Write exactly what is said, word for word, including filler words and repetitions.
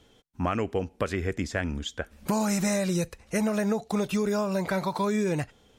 Manu pomppasi heti sängystä. Voi veljet, en ole nukkunut juuri ollenkaan koko yönä.